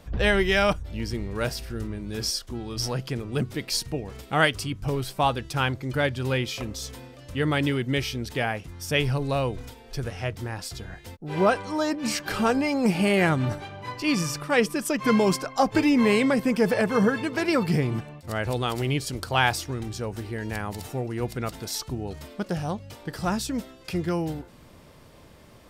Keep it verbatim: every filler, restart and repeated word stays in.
There we go. Using the restroom in this school is like an Olympic sport. All right, T-Pose Father Time, congratulations. You're my new admissions guy. Say hello to the headmaster. Rutledge Cunningham. Jesus Christ, that's like the most uppity name I think I've ever heard in a video game. All right, hold on. We need some classrooms over here now before we open up the school. What the hell? The classroom can go